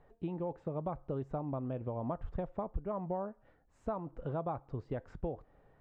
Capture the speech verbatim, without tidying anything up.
Ingår också rabatter i samband med våra matchträffar på Drumbar samt rabatt hos Jacksport.